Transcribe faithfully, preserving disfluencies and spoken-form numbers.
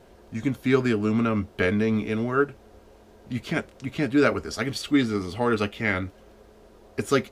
You can feel the aluminum bending inward. You can't you can't do that with this. I can squeeze this as hard as I can. It's like